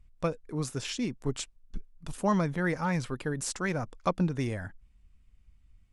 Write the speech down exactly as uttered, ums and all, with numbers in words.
but it was the sheep which, before my very eyes, were carried straight up, up into the air.